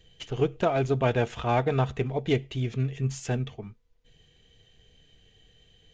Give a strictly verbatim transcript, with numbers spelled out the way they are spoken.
Ich rückte also bei der Frage nach dem Objektiven ins Zentrum.